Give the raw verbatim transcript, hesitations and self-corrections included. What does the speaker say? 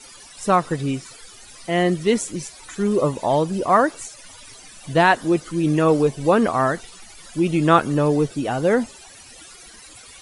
Socrates: and this is true of all the arts? That which we know with one art, we do not know with the other?